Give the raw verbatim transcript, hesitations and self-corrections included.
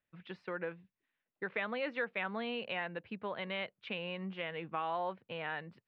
just sort of your family is your family, and the people in it change and evolve, and